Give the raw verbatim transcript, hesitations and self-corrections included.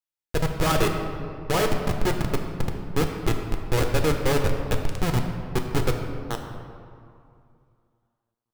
Got it. Why for another moment?